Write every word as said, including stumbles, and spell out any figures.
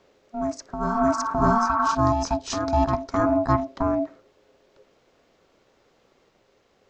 Москва, Москва, двадцать четыре, там картон.